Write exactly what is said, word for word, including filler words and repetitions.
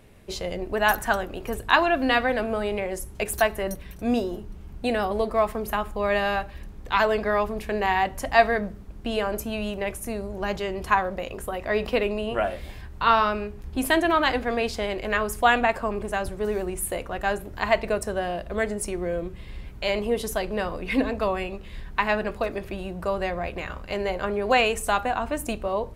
without telling me, because I would have never in a million years expected me, you know, a little girl from South Florida, island girl from Trinidad, to ever be on T V next to legend Tyra Banks. Like, are you kidding me? Right. Um, he sent in all that information, and I was flying back home because I was really, really sick. Like, I was, I had to go to the emergency room, and he was just like, no, you're not going. I have an appointment for you. Go there right now. And then on your way, stop at Office Depot